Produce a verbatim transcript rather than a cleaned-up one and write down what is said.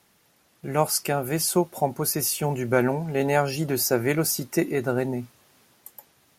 Lorsqu'un vaisseau prend possession du ballon, l'énergie de sa vélocité est drainée.